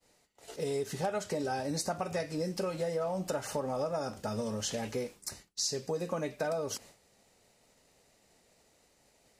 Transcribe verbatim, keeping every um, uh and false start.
Eh, fijaros que en, la, en esta parte de aquí dentro ya llevaba un transformador adaptador, o sea que se puede conectar a dos.